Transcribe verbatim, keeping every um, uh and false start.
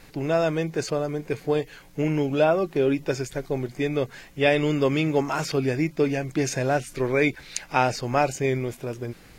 Afortunadamente solamente fue un nublado que ahorita se está convirtiendo ya en un domingo más soleadito, ya empieza el astro rey a asomarse en nuestras ventanas.